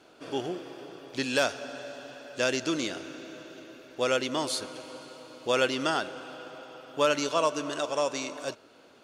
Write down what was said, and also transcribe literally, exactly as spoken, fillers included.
حبه لله لا لدنيا ولا لمنصب ولا لمال ولا لغرض من أغراض الدنيا.